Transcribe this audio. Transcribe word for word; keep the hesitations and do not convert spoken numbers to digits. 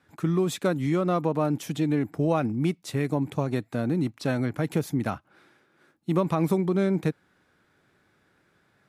근로시간 유연화 법안 추진을 보완 및 재검토하겠다는 입장을 밝혔습니다. 이번 방송부는 대...